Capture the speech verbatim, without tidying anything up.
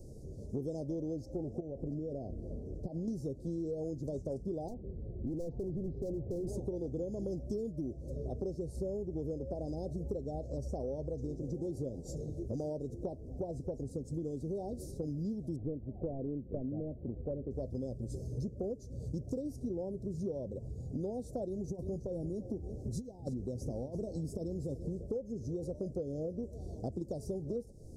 O governador hoje colocou a primeira camisa, que é onde vai estar o pilar, e nós estamos iniciando então esse cronograma, mantendo a projeção do governo do Paraná de entregar essa obra dentro de dois anos. É uma obra de quatro, quase quatrocentos milhões de reais, são mil duzentos e quarenta metros, quarenta e quatro metros de ponte e três quilômetros de obra. Nós faremos um acompanhamento diário desta obra e estaremos aqui todos os dias acompanhando a aplicação desse